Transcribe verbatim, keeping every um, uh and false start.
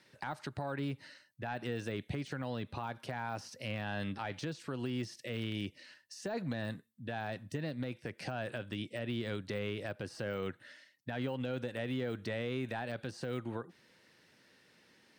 After Party, that is a patron-only podcast, and I just released a segment that didn't make the cut of the Eddie O'Day episode. Now, you'll know that Eddie O'Day, that episode... were